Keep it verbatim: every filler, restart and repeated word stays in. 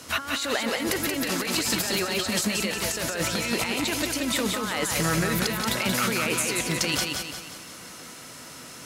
Partial and independent registered valuation is needed, so both you and your potential buyers can remove doubt and create certainty.